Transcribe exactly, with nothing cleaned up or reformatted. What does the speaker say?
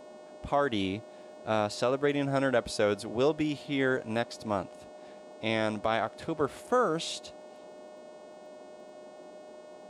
party uh, celebrating one hundred episodes will be here next month. And by October first,